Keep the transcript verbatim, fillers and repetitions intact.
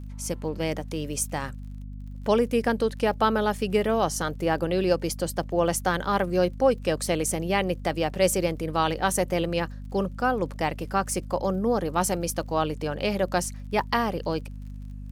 Sepulveda tiivistää. Politiikan tutkija Pamela Figueroa Santiagon yliopistosta puolestaan arvioi poikkeuksellisen jännittäviä presidentinvaaliasetelmia, kun Gallup-kärkikaksikko on nuori vasemmistokoalition ehdokas ja äärioikeistolainen